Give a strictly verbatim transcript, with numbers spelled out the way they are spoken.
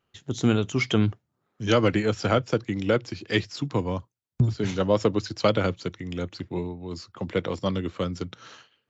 Würdest du mir dazu stimmen? Ja, weil die erste Halbzeit gegen Leipzig echt super war. Deswegen, da war es ja bloß die zweite Halbzeit gegen Leipzig, wo, wo es komplett auseinandergefallen sind.